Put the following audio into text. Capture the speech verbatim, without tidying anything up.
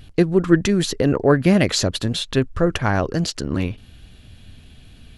It would reduce an organic substance to protyle instantly.